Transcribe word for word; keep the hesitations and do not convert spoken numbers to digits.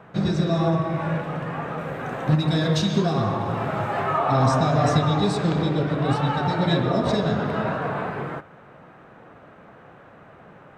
Vítězila Monika Jakšíková a stává se vítězkou této kategorie. Blahopřejeme.